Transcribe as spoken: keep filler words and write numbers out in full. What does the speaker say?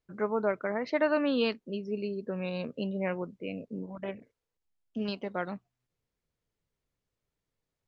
ড্রপও দরকার হয়, সেটা তুমি ইজিলি তুমি ইঞ্জিনিয়ার বোর্ড দিয়ে বোর্ডের নিতে পারো।